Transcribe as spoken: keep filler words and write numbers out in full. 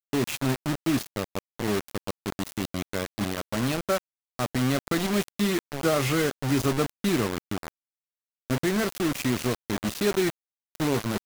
точно и быстро подстроиться под собеседника или оппонента, а при необходимости даже дезадаптировать его. Например, в случае жесткой беседы сложность